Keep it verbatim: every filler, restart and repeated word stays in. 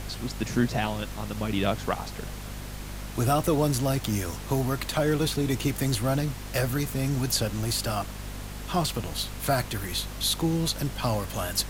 This was the true talent on the Mighty Ducks roster. Without the ones like you, who work tirelessly to keep things running, everything would suddenly stop. Hospitals, factories, schools, and power plants.